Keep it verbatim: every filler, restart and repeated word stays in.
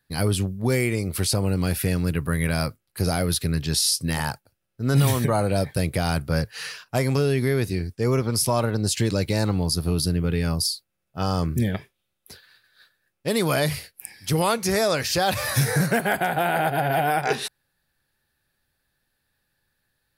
I was waiting for someone in my family to bring it up because I was going to just snap. And then no one brought it up, thank God. But I completely agree with you. They would have been slaughtered in the street like animals if it was anybody else. Um, yeah. Anyway, Juwan Taylor, shout out.